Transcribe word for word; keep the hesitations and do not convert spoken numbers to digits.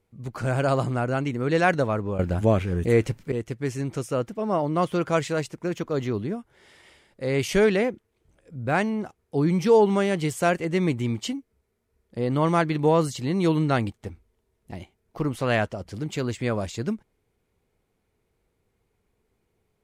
bu kararı alanlardan değilim. Öyleler de var bu arada. Var evet. E, tepe, tepesinin tası atıp ama ondan sonra karşılaştıkları çok acı oluyor. E, şöyle ben oyuncu olmaya cesaret edemediğim için e, normal bir Boğaziçi'nin yolundan gittim. Yani kurumsal hayata atıldım, çalışmaya başladım.